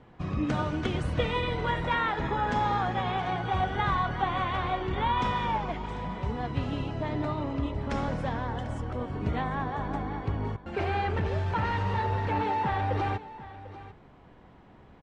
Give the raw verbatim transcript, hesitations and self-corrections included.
Non distingue dal colore della pelle, una vita in ogni cosa scoprirà.